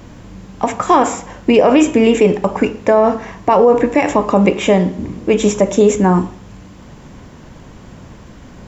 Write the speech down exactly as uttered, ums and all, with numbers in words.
Of course we always believe in acquittal but were prepared for conviction which is the case now